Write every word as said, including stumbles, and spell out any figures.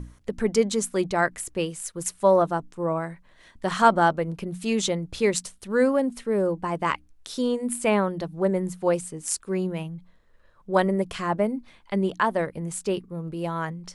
The prodigiously dark space was full of uproar, the hubbub and confusion pierced through and through by that keen sound of women's voices screaming, one in the cabin and the other in the stateroom beyond.